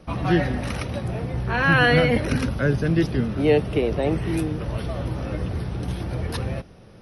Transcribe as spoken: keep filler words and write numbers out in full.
Ji ji Hi. I'll send it to you. Yeah, okay, thank you.